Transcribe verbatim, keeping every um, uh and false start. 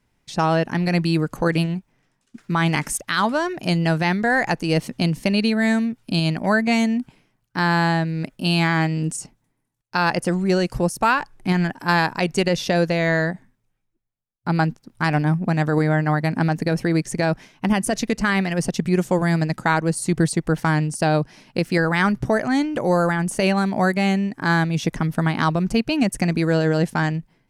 solid. I'm going to be recording my next album in November at the Infinity Room in Oregon. Um, and uh, it's a really cool spot. And uh, I did a show there a month, I don't know, whenever we were in Oregon, a month ago, three weeks ago, and had such a good time. And it was such a beautiful room and the crowd was super, super fun. So if you're around Portland or around Salem, Oregon, um, you should come for my album taping. It's going to be really, really fun.